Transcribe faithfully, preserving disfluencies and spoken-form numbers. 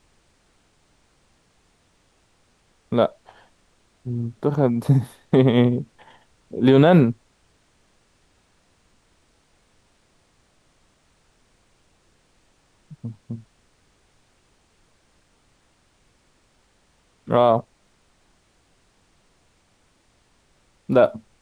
لا. منتخب اليونان. اه. لا.